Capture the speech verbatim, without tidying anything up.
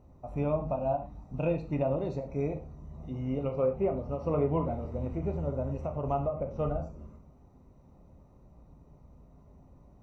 Para respiradores, ya que, y os lo decíamos, no solo divulgan los beneficios, sino que también está formando a personas